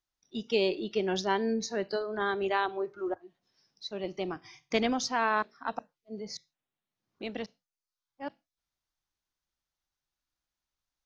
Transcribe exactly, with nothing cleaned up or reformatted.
y que, y que nos dan sobre todo una mirada muy plural sobre el tema. Tenemos a, a bien presentado.